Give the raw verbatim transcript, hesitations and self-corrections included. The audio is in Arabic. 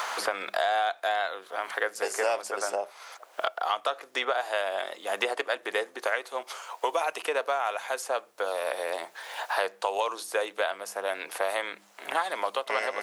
مثلا فاهم حاجات زي كده مثلا. اعتقد دي بقى يعني دي هتبقى البدايات بتاعتهم، وبعد كده بقى على حسب هيتطوروا ازاي بقى مثلا، فاهم يعني الموضوع طبعا هيبقى